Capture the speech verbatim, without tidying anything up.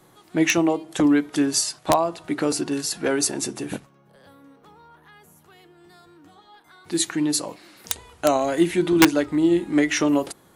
Make sure not to rip this part because it is very sensitive. This screen is out. Uh, if you do this like me, make sure not